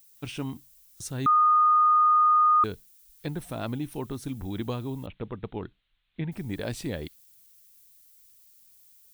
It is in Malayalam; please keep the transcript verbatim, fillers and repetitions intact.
വർഷം സൈ എന്റെ ഫാമിലി ഫോട്ടോസിൽ ഭൂരിഭാഗവും നഷ്ടപ്പെട്ടപ്പോൾ എനിക്ക് നിരാശയായി.